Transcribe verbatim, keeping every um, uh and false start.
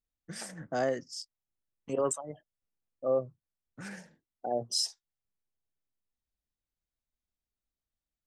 عاش. ايوه صحيح. اه. عاش.